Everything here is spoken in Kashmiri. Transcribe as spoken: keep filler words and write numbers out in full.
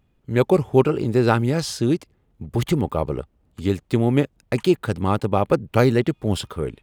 مےٚ کوٚر ہوٹل انتظامیہس سۭتۍ بُتھہِ مقابلہٕ ییٚلہ تمو مےٚ اکی خدماتہٕ باپت دۄیہ لٹہ پونٛسہٕ كھٲلۍ۔